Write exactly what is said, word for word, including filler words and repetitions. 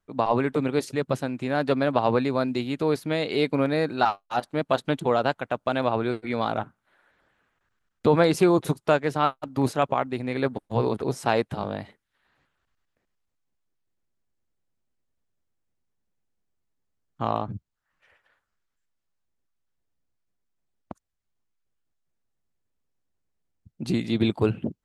Baahubali to मेरे को इसलिए पसंद थी ना, जब मैंने बाहुबली वन देखी तो इसमें एक उन्होंने लास्ट में प्रश्न छोड़ा था, कटप्पा ने बाहुबली को क्यों मारा। तो मैं इसी उत्सुकता के साथ दूसरा पार्ट देखने के लिए बहुत उत्साहित था मैं। हाँ। जी जी बिल्कुल।